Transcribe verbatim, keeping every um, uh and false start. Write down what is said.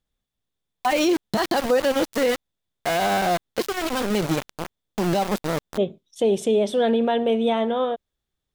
Ay, bueno, no sé. Ah, es un animal mediano, pongamos. Sí, sí, sí, es un animal mediano.